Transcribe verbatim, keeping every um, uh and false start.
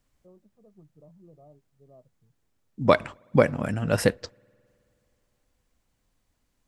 Preguntas sobre cultura general del arte. Bueno, bueno, bueno, lo acepto.